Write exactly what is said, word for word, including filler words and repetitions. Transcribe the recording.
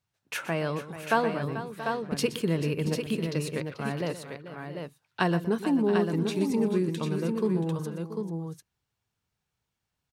trail fell running, particularly in the Peak District where I live. I love nothing more than choosing a route on the local moors